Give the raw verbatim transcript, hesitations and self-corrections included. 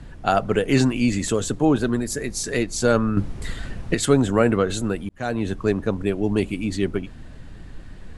uh, but it isn't easy. So I suppose, I mean, it's it's it's um, it swings and roundabouts, isn't it? You can use a claim company; it will make it easier, but you